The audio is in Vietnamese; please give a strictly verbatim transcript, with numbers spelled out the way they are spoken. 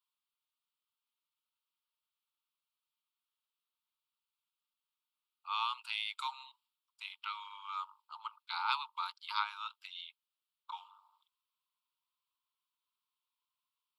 Ờ, thì con thì trừ ờ, mình cả và bà chị hai nữa thì cùng